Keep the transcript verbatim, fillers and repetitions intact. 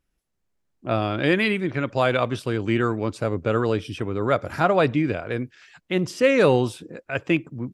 Uh, and it even can apply to, obviously, a leader wants to have a better relationship with a rep. But how do I do that? And in sales, I think